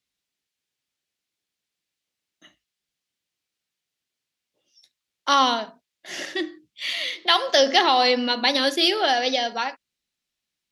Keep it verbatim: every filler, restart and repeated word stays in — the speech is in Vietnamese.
Ờ. Đóng từ cái hồi mà bả nhỏ xíu rồi, bây giờ bả